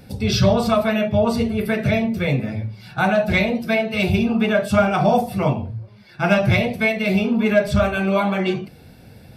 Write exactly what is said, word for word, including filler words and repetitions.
Die Chance auf eine positive Trendwende. Einer Trendwende hin wieder zu einer Hoffnung. Einer Trendwende hin wieder zu einer Normalität.